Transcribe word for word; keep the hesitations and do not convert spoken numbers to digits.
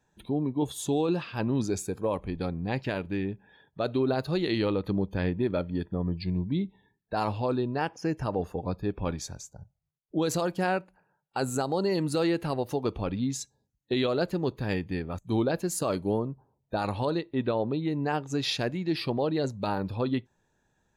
کو میگفت صلح هنوز استقرار پیدا نکرده و دولت‌های ایالات متحده و ویتنام جنوبی در حال نقض توافقات پاریس هستند. او اظهار کرد از زمان امضای توافق پاریس ایالات متحده و دولت سایگون در حال ادامه نقض شدید شماری از بندهای